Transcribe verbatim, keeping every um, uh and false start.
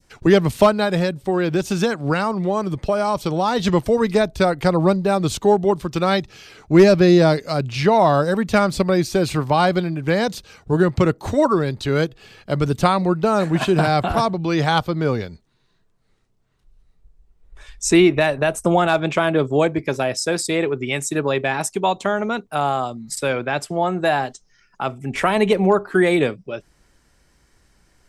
We have a fun night ahead for you. This is it, round one of the playoffs. And Elijah, before we get to kind of run down the scoreboard for tonight, we have a, a, a jar. Every time somebody says surviving in advance, we're going to put a quarter into it. And by the time we're done, we should have probably half a million. See, that that's the one I've been trying to avoid because I associate it with the N C double A basketball tournament. Um, so that's one that I've been trying to get more creative with.